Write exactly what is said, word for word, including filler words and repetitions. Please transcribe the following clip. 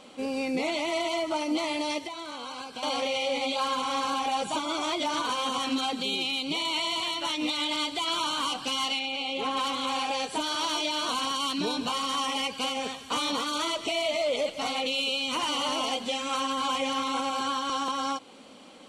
ने वञण जा करे यार साया मदीने वञण जा करे यार साया मुबारक अव्हां खे पढ़ी हज आया